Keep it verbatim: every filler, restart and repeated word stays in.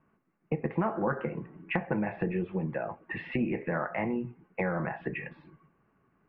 If it's not working, check the Messages window to see if there are any error messages.